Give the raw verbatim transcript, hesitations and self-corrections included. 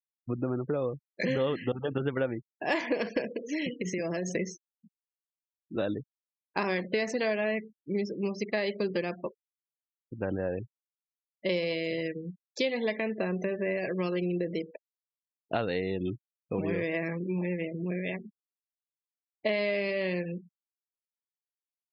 Punto menos para vos. Dos, dos entonces para mí. Y si vos decís. Dale. A ver, te voy a decir ahora de música y cultura pop. Dale, dale. Eh, ¿Quién es la cantante de Rolling in the Deep? Adele. Obvio. Muy bien, muy bien, muy bien. Eh,